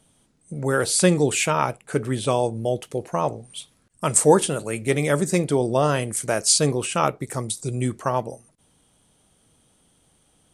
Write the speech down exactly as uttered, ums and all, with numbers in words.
where a single shot could resolve multiple problems. Unfortunately, getting everything to align for that single shot becomes the new problem.